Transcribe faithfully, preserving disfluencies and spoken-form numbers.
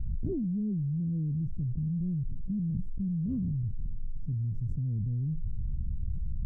"Oh, no, no, Mister Bumble, you must be mad," said Missus Sowerberry.